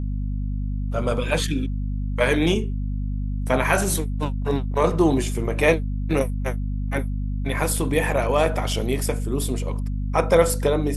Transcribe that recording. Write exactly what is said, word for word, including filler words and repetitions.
فما بقاش ال- فاهمني؟ فانا حاسس ان رونالدو مش في مكانه، يعني حاسه بيحرق وقت عشان يكسب فلوس مش اكتر. حتى نفس الكلام